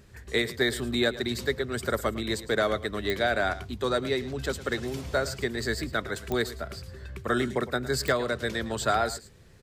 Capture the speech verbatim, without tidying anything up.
Este es un día triste que nuestra familia esperaba que no llegara y todavía hay muchas preguntas que necesitan respuestas. Pero lo importante es que ahora tenemos a Asia.